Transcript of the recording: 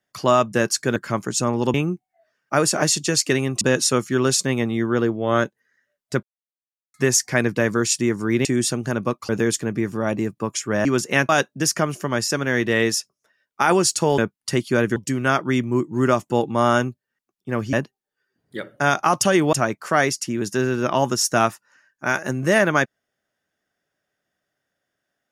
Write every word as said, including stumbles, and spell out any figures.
club that's going to comfort zone a little bit. I was I suggest getting into it. So if you're listening and you really want to this kind of diversity of reading to some kind of book club, there's going to be a variety of books read. He was, but this comes from my seminary days. I was told to take you out of your, do not read Rudolf Bultmann. You know, he had, yep. uh, I'll tell you what, Christ, he was, all this stuff. Uh, and then am I